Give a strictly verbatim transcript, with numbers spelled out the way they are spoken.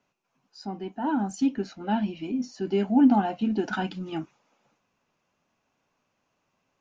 Son départ ainsi que son arrivée se déroulent dans la ville de Draguignan.